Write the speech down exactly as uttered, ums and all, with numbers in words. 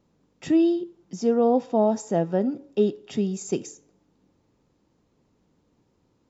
three zero four seven eight three six